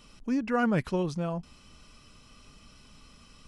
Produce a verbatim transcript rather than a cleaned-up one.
Will you dry my clothes now?